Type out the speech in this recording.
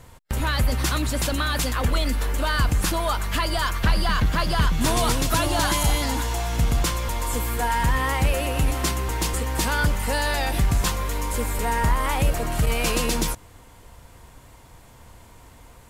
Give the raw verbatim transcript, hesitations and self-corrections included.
I'm just amazing. I win, thrive, soar, higher, higher, higher, more fire. To fight, to conquer, to thrive. Okay.